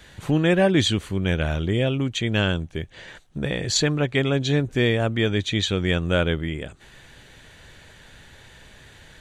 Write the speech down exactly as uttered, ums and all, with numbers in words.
Funerali su funerali, è allucinante. Beh, sembra che la gente abbia deciso di andare via.